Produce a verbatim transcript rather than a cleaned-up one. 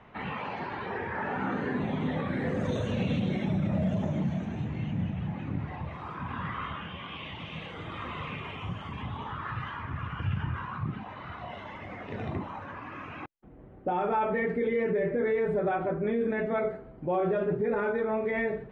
ताज़ा अपडेट के लिए देखते रहिए सदाकत न्यूज नेटवर्क। बहुत जल्द फिर हाजिर होंगे।